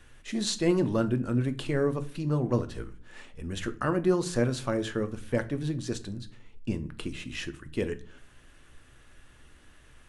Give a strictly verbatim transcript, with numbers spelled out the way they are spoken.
She is staying in London under the care of a female relative, and Mister Armadale satisfies her of the fact of his existence, in case she should forget it.